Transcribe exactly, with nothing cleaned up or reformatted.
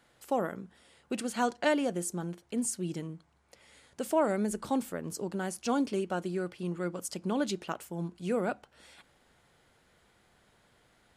Forum, which was held earlier this month in Sweden. The Forum is a conference organised jointly by the European Robots Technology Platform, Europe,